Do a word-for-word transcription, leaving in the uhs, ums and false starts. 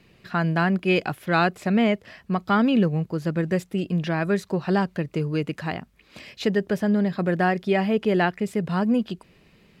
ख़ानदान के अफराद समेत मकामी लोगों को ज़बरदस्ती इन ड्राइवर्स को हलाक करते हुए दिखाया। शिद्दत पसंदों ने ख़बरदार किया है कि इलाके से भागने की